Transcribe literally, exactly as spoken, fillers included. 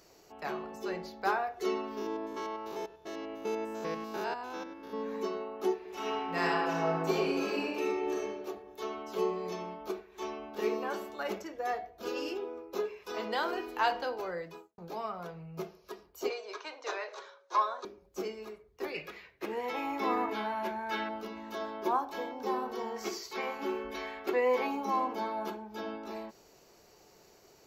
Down, switch back. Up. Now D, two, three. Now slide to that E. And now let's add the words. One, two, you can do it. One, two, three. Pretty woman, walking down the street. Pretty woman.